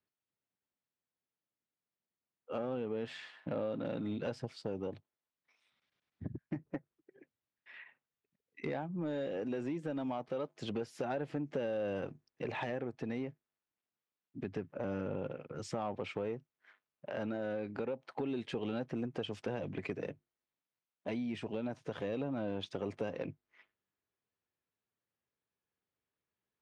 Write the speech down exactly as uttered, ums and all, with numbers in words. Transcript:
آه يا باشا، آه أنا للأسف صيدلة. يا عم لذيذ أنا ما اعترضتش، بس عارف أنت الحياة الروتينية بتبقى صعبة شوية. أنا جرّبت كل الشغلانات اللي أنت شُفتها قبل كده يعني، أي شغلانة تتخيلها أنا اشتغلتها يعني.